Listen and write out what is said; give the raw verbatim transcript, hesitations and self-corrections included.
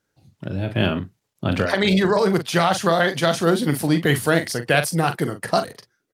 I'd have him. I mean, you're rolling with Josh Ryan, Josh Rosen, and Felipe Franks. Like, that's not going to cut it.